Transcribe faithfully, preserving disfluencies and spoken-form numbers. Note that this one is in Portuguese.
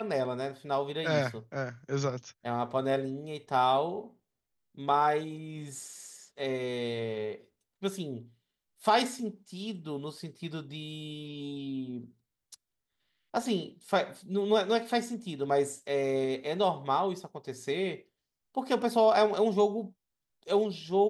panela, né? No final vira É, isso. é, exato. É uma panelinha e tal, mas é, tipo assim, faz sentido no sentido de assim, fa- não, não é, não é que faz sentido, mas é, é normal isso acontecer, porque o pessoal é um, é um jogo, é um jogo